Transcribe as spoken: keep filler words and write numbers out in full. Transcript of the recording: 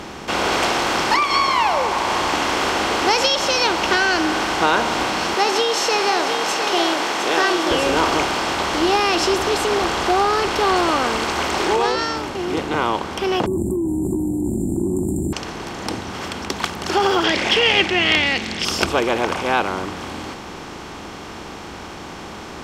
Lizzie should have come. Huh? Lizzie should have came yeah, come here. Out, huh? Yeah, she's missing the bottom. Wow. Getting out. Can I? Oh, chickens! That's why I gotta have a hat on.